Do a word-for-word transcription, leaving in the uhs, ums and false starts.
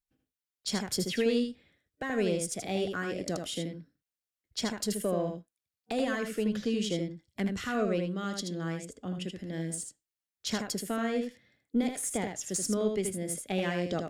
Chapter three, Barriers to A I Adoption. Chapter four, A I for Inclusion, Empowering Marginalised Entrepreneurs. Chapter five, Next Steps for Small Business A I Adoption.